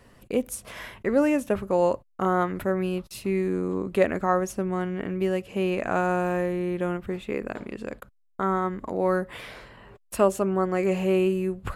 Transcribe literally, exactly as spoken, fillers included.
it's it really is difficult um for me to get in a car with someone and be like, hey, I don't appreciate that music, um or tell someone like, hey, you